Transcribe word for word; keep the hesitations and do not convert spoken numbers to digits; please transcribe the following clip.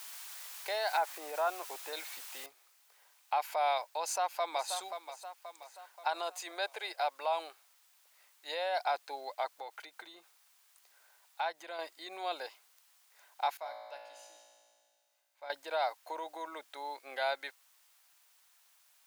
Ke afiran hotel fiti afa osafa masu anantimetri ablang ye ato akpo krikri ajran inuale afa takisi fajra korogoloto ngabe